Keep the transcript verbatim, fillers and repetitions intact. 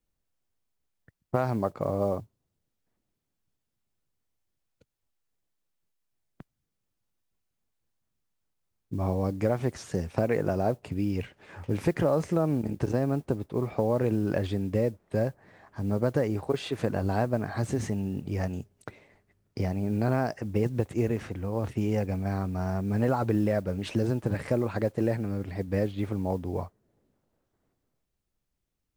فاهمك اه. ما هو الجرافيكس فرق الالعاب كبير. والفكره اصلا انت زي ما انت بتقول حوار الاجندات ده، اما بدأ يخش في الالعاب انا حاسس ان يعني يعني ان انا بقيت بتقرف، اللي هو في ايه يا جماعه، ما ما نلعب اللعبه، مش لازم تدخلوا الحاجات اللي احنا ما بنحبهاش دي في الموضوع.